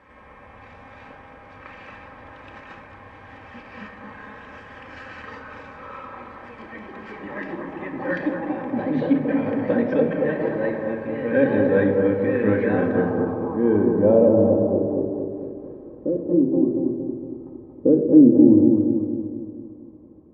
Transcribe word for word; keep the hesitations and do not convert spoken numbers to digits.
Thanks. Thanks. That is eight buckets. Good God Almighty. Thirteen points. Thirteen points.